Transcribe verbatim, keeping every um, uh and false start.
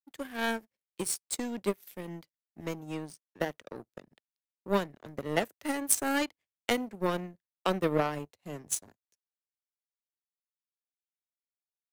to have is two different menus that opened. One on the left-hand side and one on the right-hand side.